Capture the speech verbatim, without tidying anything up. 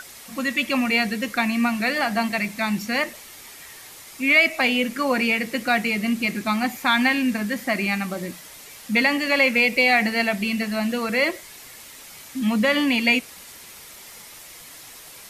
புதுப்பிக்க முடியாதது கனிமங்கள், அதான் கரெக்ட் ஆன்சர். இழைப்பயிருக்கு ஒரு எடுத்துக்காட்டு எதுன்னு கேட்டிருக்காங்க. சணல்ன்றது சரியான பதில். விலங்குகளை வேட்டையாடுதல் அப்படின்றது வந்து ஒரு முதல் நிலை